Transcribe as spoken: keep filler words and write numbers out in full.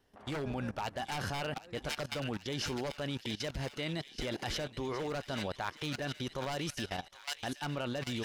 يوم بعد آخر يتقدم الجيش الوطني في جبهة هي الأشد عورة وتعقيدا في تضاريسها، الأمر الذي